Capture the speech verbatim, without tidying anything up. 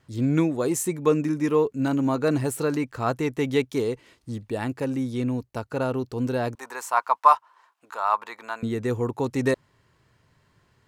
ಇನ್ನೂ ವಯಸ್ಸಿಗ್ ಬಂದಿಲ್ದಿರೋ ನನ್ ಮಗನ್ ಹೆಸ್ರಲ್ಲಿ ಖಾತೆ ತೆಗ್ಯಕ್ಕೆ ಈ ಬ್ಯಾಂಕಲ್ಲಿ ಏನೂ ತಕರಾರು, ತೊಂದ್ರೆ ಆಗ್ದಿದ್ರೆ ಸಾಕಪ್ಪ! ಗಾಬ್ರಿಗ್ ನನ್ ಎದೆ ಹೊಡ್ಕೋತಿದೆ.